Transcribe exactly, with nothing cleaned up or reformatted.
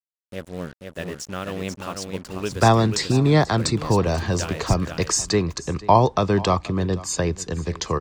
They have learned that it's not only impossible to live as Valentina Antipoda has become extinct in all other documented sites in Victoria.